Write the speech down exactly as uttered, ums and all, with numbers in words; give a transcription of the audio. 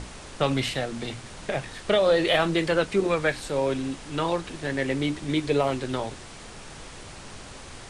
Tommy Shelby. Eh, Però è, è ambientata più verso il nord, cioè nelle Mid- Midland Nord.